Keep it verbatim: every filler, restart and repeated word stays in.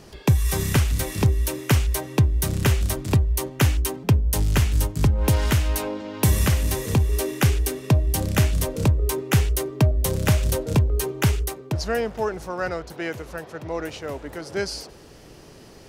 It's very important for Renault to be at the Frankfurt Motor Show because this